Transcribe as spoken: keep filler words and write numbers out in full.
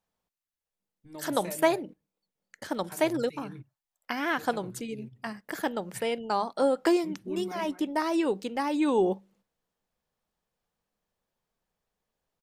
ขนมเส้น ขนมขนเส้นหรือเปล่า มจีนอ่าขคือขนมจีนนมจีนอ่ะก็ขนมเส้นเนาะเออก็ยังคุ้นๆนี่ไงไหมกินได้อยู่กินได้อยู่